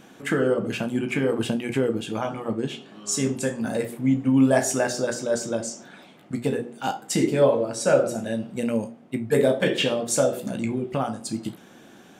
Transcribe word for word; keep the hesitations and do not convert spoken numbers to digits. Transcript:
throw rubbish and you do throw rubbish and you throw rubbish, you have no rubbish. Same thing now, if we do less, less, less, less, less, we could uh, take care of ourselves, and then, you know, the bigger picture of self now, the whole planet, we could